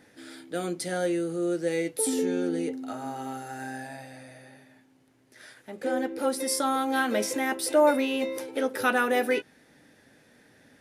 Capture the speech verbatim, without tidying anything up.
don't tell you who they truly are. I'm gonna post a song on my Snap story. It'll cut out every